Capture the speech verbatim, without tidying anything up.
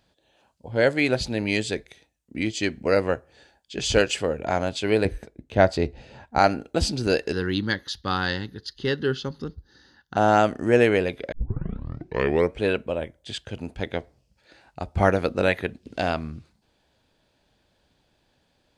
wherever you listen to music, YouTube, wherever, just search for it, and it's really catchy. And listen to the the remix by, I think it's Kid or something. Um, really, really good. I would have played it, but I just couldn't pick up a part of it that I could um